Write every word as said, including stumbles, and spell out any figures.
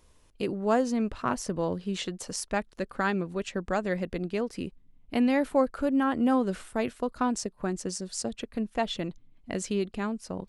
It was impossible he should suspect the crime of which her brother had been guilty, and therefore could not know the frightful consequences of such a confession as he had counselled.